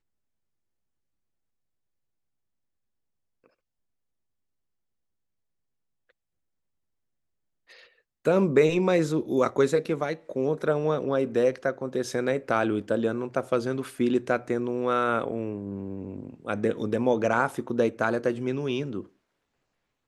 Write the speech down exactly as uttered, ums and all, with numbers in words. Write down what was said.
Também, mas o, o- a coisa é que vai contra uma, uma ideia que está acontecendo na Itália. O italiano não está fazendo filho, está tendo uma, um, a de- o demográfico da Itália está diminuindo.